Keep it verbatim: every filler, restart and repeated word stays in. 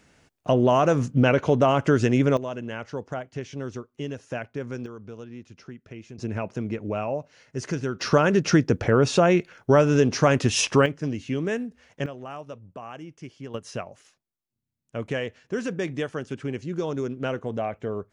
a lot of medical doctors and even a lot of natural practitioners are ineffective in their ability to treat patients and help them get well is because they're trying to treat the parasite rather than trying to strengthen the human and allow the body to heal itself. Okay. There's a big difference between if you go into a medical doctor